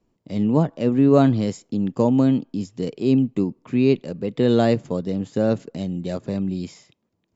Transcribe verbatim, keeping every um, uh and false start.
And what everyone has in common is the aim to create a better life for themselves and their families